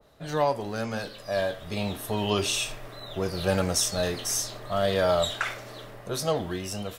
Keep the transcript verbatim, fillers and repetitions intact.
I draw the limit at being foolish with venomous snakes. I, uh, there's no reason to